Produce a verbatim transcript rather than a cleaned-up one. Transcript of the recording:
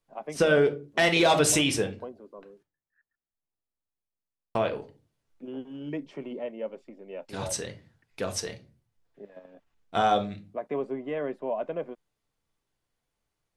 I think so. Any other season title? Literally any other season, yeah. Gutty, gutty. Yeah. Um, like there was a year as well. I don't know if it was